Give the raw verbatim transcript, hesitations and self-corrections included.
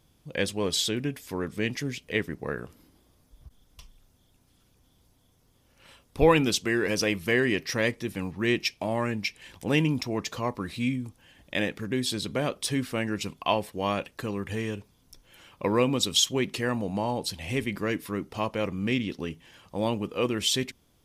as well as suited for adventures everywhere. Pouring this beer has a very attractive and rich orange, leaning towards copper hue, and it produces about two fingers of off-white colored head. Aromas of sweet caramel malts and heavy grapefruit pop out immediately, along with other citrus